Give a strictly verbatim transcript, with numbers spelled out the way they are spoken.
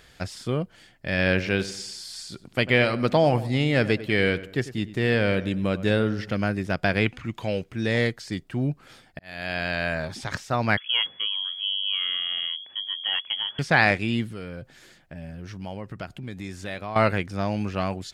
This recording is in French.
à ça. Euh, je Fait que, mettons, on revient avec euh, tout ce qui était euh, les modèles, justement, des appareils plus complexes et tout. Euh, ça ressemble à ça arrive, euh, euh, je m'en vais un peu partout, mais des erreurs, exemple, genre aussi